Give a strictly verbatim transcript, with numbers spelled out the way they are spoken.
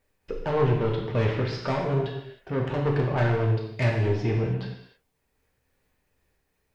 eligible to play for Scotland, the Republic of Ireland and New Zealand.